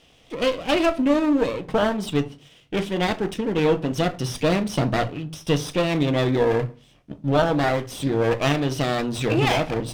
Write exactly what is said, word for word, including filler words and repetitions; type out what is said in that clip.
I have no qualms with if an opportunity opens up to scam somebody, to scam, you know, your Walmarts, your Amazons, your yeah. whoever's.